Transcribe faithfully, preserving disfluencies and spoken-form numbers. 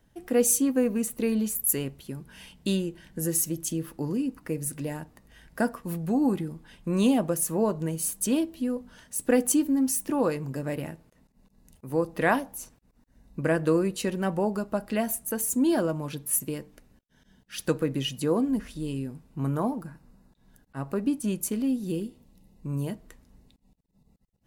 красивой выстроились цепью, и, засветив улыбкой взгляд, как в бурю небо с водной степью с противным строем говорят. Вот рать! Бродою Чернобога поклясться смело может свет, что побежденных ею много, а победителей ей нет.